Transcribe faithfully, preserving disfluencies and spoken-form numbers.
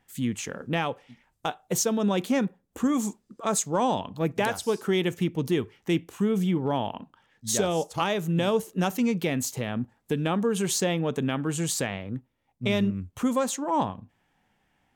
future. Now, uh, someone like him, prove us wrong. Like that's yes. what creative people do. They prove you wrong. Yes. So I have no nothing against him. The numbers are saying what the numbers are saying, and mm. prove us wrong.